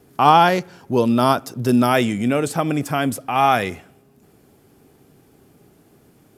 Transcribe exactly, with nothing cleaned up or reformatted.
I will not deny you. You notice how many times I